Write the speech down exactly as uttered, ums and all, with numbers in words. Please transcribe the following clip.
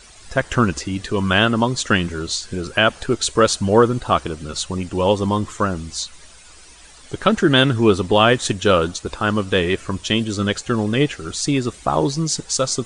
Taciturnity to a man among strangers, it is apt to express more than talkativeness when he dwells among friends. The countryman who is obliged to judge the time of day from changes in external nature sees a thousand successive